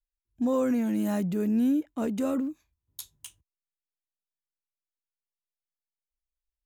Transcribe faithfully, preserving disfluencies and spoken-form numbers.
Mo rin ìrìn-àjò ní Ọjọ́rú.